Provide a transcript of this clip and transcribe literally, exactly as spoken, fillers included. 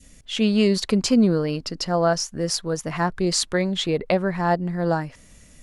She used continually to tell us this was the happiest spring she had ever had in her life.